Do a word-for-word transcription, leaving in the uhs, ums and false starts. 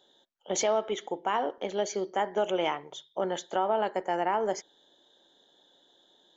La seu episcopal és la ciutat d'Orleans, on es troba la catedral de Sant Pere.